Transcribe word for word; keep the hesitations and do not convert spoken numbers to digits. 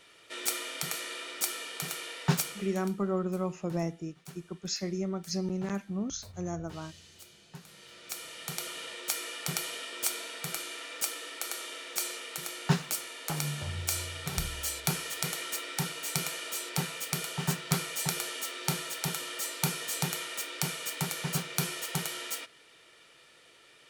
Cridant per ordre alfabètic i que passaríem a examinar-nos allà davant.